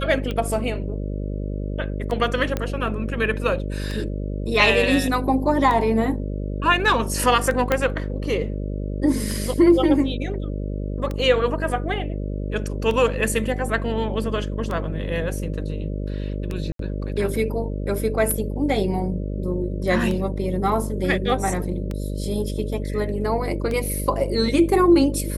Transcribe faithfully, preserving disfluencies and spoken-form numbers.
Tá vendo que ele tá sorrindo? É completamente apaixonado no primeiro episódio. E aí é... eles não concordarem, né? Ai, não, se falasse alguma coisa, o quê? Eu, eu vou casar com ele. Eu, todo, eu sempre ia casar com os atores que eu gostava, né? Era assim, tá de iludida. Eu fico, eu fico assim com o Damon, do Diário de um Vampiro. Nossa, o Damon é maravilhoso. Gente, o que, que é aquilo ali? Não, aquilo ali é fo- literalmente